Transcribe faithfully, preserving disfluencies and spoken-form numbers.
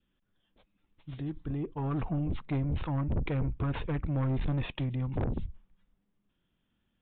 They play all home games on campus at Morrison Stadium.